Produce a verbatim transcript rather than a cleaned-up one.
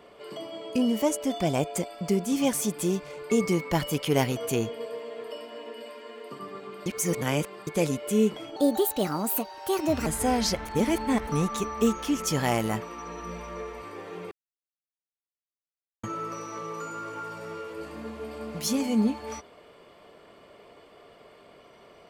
Une vaste palette de diversité et de particularités. Vitalité et d'espérance, terre de brassage ethnique et culturel. Bienvenue